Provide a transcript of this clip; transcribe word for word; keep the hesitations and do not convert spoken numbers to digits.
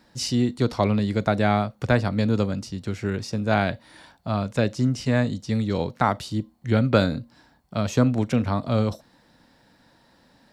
一期就讨论了一个大家不太想面对的问题，就是现在呃，在今天已经有大批原本呃宣布正常呃